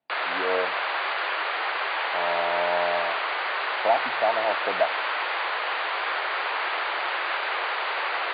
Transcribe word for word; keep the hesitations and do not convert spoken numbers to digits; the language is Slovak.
je uh, chlapiť samého seba.